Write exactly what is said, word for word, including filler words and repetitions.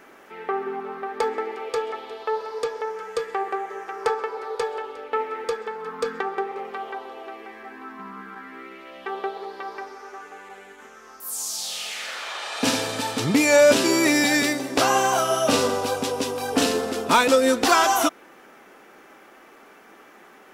Baby, I know you got to